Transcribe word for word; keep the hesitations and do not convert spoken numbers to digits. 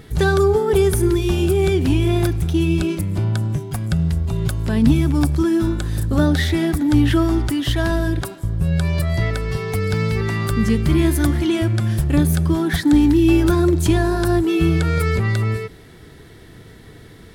Резные ветки, по небу плыл волшебный желтый шар. Дед резал хлеб роскошными ломтями.